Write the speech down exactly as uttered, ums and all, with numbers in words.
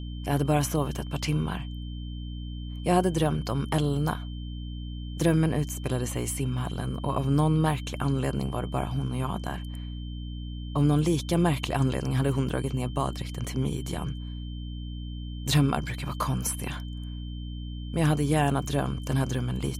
Jag hade bara sovit ett par timmar. Jag hade drömt om Elna. Drömmen utspelade sig i simhallen och av någon märklig anledning var det bara hon och jag där. Om någon lika märklig anledning hade hon dragit ner baddräkten till midjan. Drömmar brukar vara konstiga. Men jag hade gärna drömt den här drömmen lite